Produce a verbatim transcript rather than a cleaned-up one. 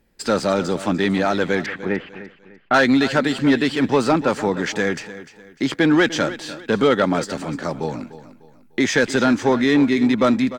Ist das also, von dem hier alle Welt spricht? Eigentlich hatte ich mir dich imposanter vorgestellt. Ich bin Richard, der Bürgermeister von Carbon. Ich schätze dein Vorgehen gegen die Banditen